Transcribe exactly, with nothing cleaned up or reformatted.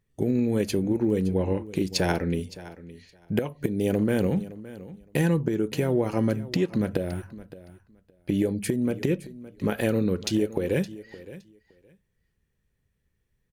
gungweco gurweny woko ki caroni. Dok pi nino meno en obedo ki awaka madit mada. Pi yom cwiny madit ma en ono tye kwede